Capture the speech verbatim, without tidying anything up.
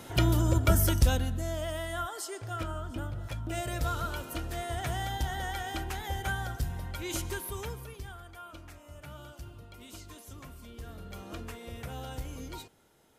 तू बस कर दे आशिकाना तेरे वास्ते मेरा इश्क सूफियाना, मेरा इश्क सूफियाना, मेरा इश्क।